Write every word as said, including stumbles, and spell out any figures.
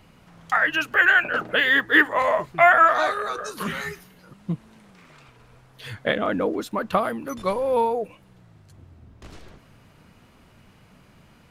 I just been in this place before. I run the streets. And I know it's my time to go.